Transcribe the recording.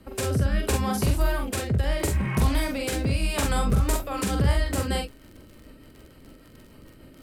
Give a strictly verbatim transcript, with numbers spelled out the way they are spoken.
Proceder como si fuera un cuartel, un Airbnb o nos vamos pa' un hotel donde